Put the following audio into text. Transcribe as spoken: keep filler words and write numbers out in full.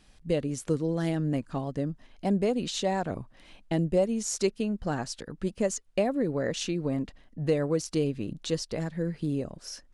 Betty's little lamb, they called him, and Betty's shadow, and Betty's sticking plaster, because everywhere she went there was Davy just at her heels.